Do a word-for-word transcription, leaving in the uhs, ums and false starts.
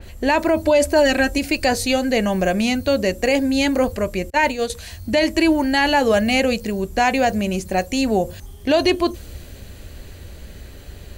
la propuesta de ratificación de nombramientos de tres miembros propietarios del Tribunal Aduanero y Tributario Administrativo. Los diputados